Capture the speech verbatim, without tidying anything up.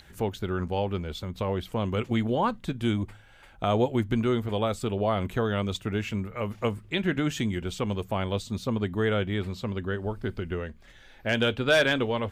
folks that are involved in this, and it's always fun. But we want to do uh, what we've been doing for the last little while and carry on this tradition of, of introducing you to some of the finalists and some of the great ideas and some of the great work that they're doing. And uh, to that end, I want to